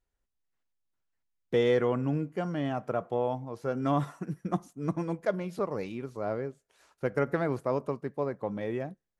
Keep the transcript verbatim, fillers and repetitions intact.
pero nunca me atrapó, o sea, no, no, no, nunca me hizo reír, ¿sabes? O sea, creo que me gustaba otro tipo de comedia.